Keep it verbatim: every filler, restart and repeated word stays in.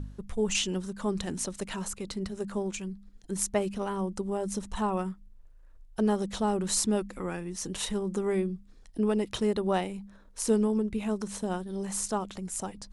a portion of the contents of the casket into the cauldron, and spake aloud the words of power. Another cloud of smoke arose and filled the room, and when it cleared away, Sir Norman beheld a third and less startling sight,